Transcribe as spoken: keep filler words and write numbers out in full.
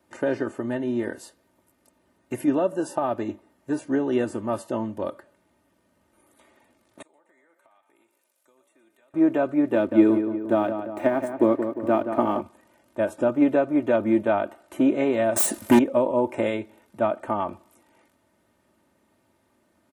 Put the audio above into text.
treasure for many years. If you love this hobby, this really is a must-own book. To order your copy, go to w w w dot taskbook dot com. That's w w w dot taskbook dot com.